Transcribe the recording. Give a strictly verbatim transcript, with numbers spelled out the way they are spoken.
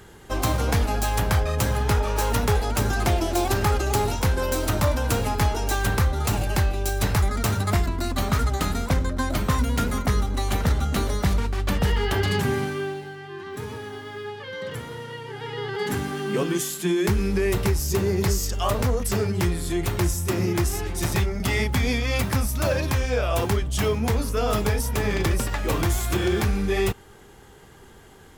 Yol üstünde gezeriz, altın yüzük isteriz. Sizin gibi kızları avucumuzda besleriz. Yol üstünde